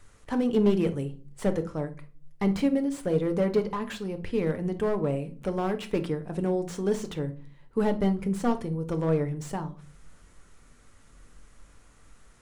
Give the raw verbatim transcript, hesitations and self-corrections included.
"Coming immediately," said the clerk, and two minutes later there did actually appear in the doorway the large figure of an old solicitor who had been consulting with the lawyer himself.